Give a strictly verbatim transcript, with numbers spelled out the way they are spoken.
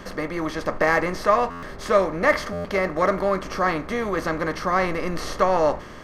Maybe it was just a bad install. So next weekend, what I'm going to try and do is I'm going to try and install